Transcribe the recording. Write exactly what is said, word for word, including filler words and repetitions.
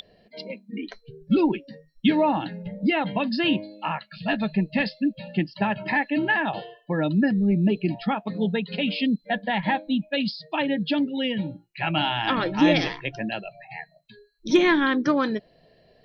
technique. Louie, you're on. Yeah, Bugsy, our clever contestant can start packing now for a memory-making tropical vacation at the Happy Face Spider Jungle Inn. Come on, oh, yeah. Time to pick another panel. Yeah, I'm going to...